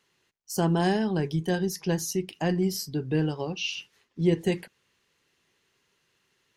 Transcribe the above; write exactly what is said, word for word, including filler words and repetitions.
Sa mère, la guitariste classique Alice de Belleroche, y était